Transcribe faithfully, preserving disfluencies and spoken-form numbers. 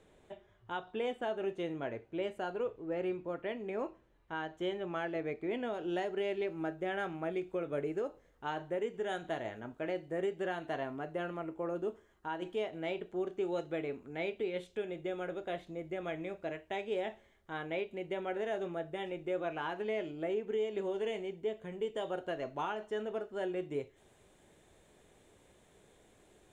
ಆ ಪ್ಲೇಸ್ ಆದರೂ ಚೇಂಜ್ ಮಾಡಿ, ಪ್ಲೇಸ್ ಆದರೂ ವೆರಿ ಇಂಪಾರ್ಟೆಂಟ್, ನೀವು ಚೇಂಜ್ ಮಾಡಲೇಬೇಕು. ಇನ್ನು ಲೈಬ್ರರಿಯಲ್ಲಿ ಮಧ್ಯಾಹ್ನ ಮಲಿಕೊಳ್ಬೇಡಿ, ಇದು ಆ ದರಿದ್ರ ಅಂತಾರೆ, ನಮ್ಮ ಕಡೆ ದರಿದ್ರ ಅಂತಾರೆ ಮಧ್ಯಾಹ್ನ ಮಲ್ಕೊಳ್ಳೋದು. ಅದಕ್ಕೆ ನೈಟ್ ಪೂರ್ತಿ ಓದಬೇಡಿ, ನೈಟು ಎಷ್ಟು ನಿದ್ದೆ ಮಾಡಬೇಕು ಅಷ್ಟು ನಿದ್ದೆ ಮಾಡಿ. ನೀವು ಕರೆಕ್ಟಾಗಿ ನೈಟ್ ನಿದ್ದೆ ಮಾಡಿದ್ರೆ ಅದು ಮಧ್ಯಾಹ್ನ ನಿದ್ದೆ ಬರಲ್ಲ. ಆಗಲೇ ಲೈಬ್ರರಿಯಲ್ಲಿ ಹೋದರೆ ನಿದ್ದೆ ಖಂಡಿತ ಬರ್ತದೆ, ಭಾಳ ಚೆಂದ ಬರ್ತದೆ ಅಲ್ಲಿ ನಿದ್ದೆ.